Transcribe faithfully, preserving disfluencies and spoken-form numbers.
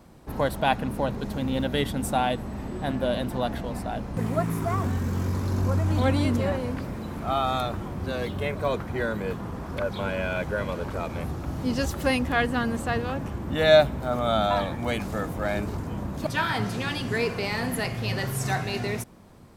Of course, back and forth between the innovation side and the intellectual side. What's that? What are, we what doing are you doing? Uh, the game called Pyramid that my uh, grandmother taught me. You just playing cards on the sidewalk? Yeah, I'm uh, waiting for a friend. John, do you know any great bands that can't that start made their